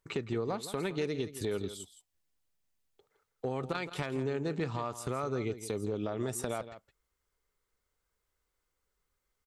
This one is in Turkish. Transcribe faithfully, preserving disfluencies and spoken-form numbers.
ediyorlar, sonra geri getiriyoruz. Oradan kendilerine bir hatıra da getirebilirler. Mesela